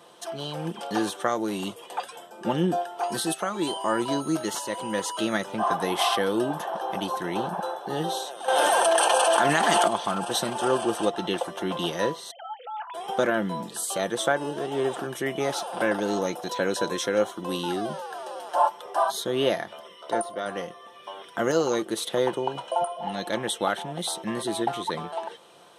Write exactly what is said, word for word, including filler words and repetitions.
game. This is probably one. This is probably arguably the second best game I think that they showed at E three. This. I'm not one hundred percent thrilled with what they did for three D S, but I'm satisfied with what they did from three D S. But I really like the titles that they showed off for Wii U. So yeah, that's about it. I really like this title, and like I'm just watching this, and this is interesting.